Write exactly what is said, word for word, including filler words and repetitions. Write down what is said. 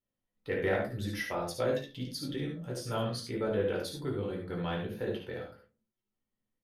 Der Berg im Südschwarzwald dient zudem als Namensgeber der dazugehörigen Gemeinde Feldberg.